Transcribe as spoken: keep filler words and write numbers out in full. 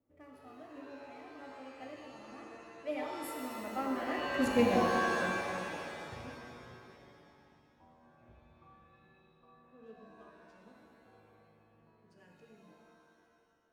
Sonra yumurtaya balkona kalem ununa veya mısır ununa bandırarak kızgın